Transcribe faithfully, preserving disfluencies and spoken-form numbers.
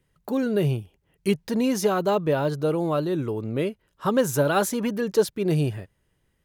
बिलकुल नहीं! इतनी ज़्यादा ब्याज दरों वाले लोन में हमें ज़रा सी भी दिलचस्पी नहीं है।